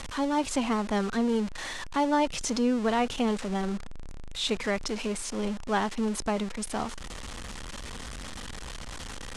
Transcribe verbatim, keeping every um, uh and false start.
I like to have them. I mean, I like to do what I can for them," she corrected hastily, laughing in spite of herself.